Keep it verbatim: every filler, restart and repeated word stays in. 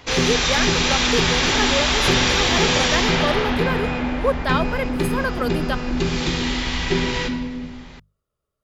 ଏହି ବ୍ୟାଙ୍କ ପ୍ରତି ଦେଣିକାଦାରକୁ ଶୀଘ୍ର ଭାବେ ପ୍ରଦାନ କରୁନଥିବାରୁ ମୁଁ ତା ଉପରେ ଭୀଷଣ କ୍ରୋଧିତ।